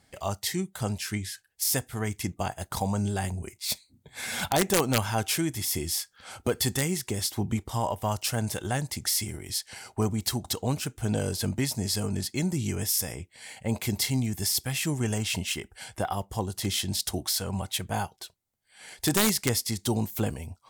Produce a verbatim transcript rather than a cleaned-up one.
are two countries separated by a common language. I don't know how true this is, but today's guest will be part of our Transatlantic series, where we talk to entrepreneurs and business owners in the U S A and continue the special relationship that our politicians talk so much about. Today's guest is Dawn Fleming,